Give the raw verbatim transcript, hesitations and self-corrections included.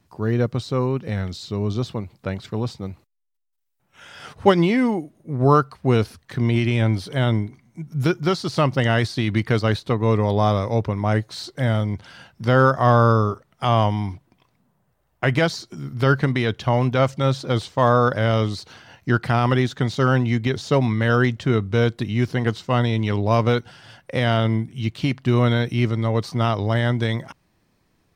Great episode, and so is this one. Thanks for listening. When you work with comedians, and th- this is something I see because I still go to a lot of open mics, and there are, um, I guess there can be a tone deafness as far as your comedy is concerned. You get so married to a bit that you think it's funny and you love it, and you keep doing it even though it's not landing.